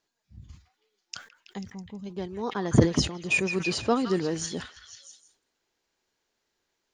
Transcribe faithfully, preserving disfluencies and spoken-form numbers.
Elle concourt également à la sélection de chevaux de sport et de loisirs.